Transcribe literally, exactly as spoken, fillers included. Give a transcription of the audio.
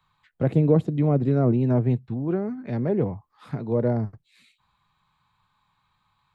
Para quem gosta de uma adrenalina, aventura, é a melhor. Agora,